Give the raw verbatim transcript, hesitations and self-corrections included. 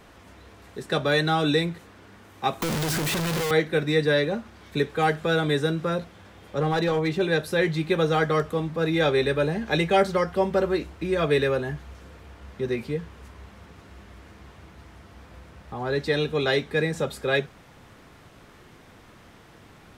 इसका bye now link आपको description में प्रोवाइड कर दिया जाएगा। फ्लिपकार्ट पर, अमेज़न पर और हमारी ऑफिशियल वेबसाइट जी के बाज़ार डॉट कॉम पर ये अवेलेबल है। अलीकार्ट्स डॉट कॉम पर भी ये अवेलेबल हैं। ये देखिए, हमारे चैनल को लाइक करें, सब्सक्राइब